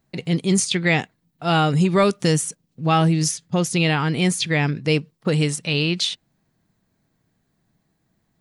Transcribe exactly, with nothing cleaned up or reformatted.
an Instagram. Uh, he wrote this while he was posting it on Instagram. They put his age.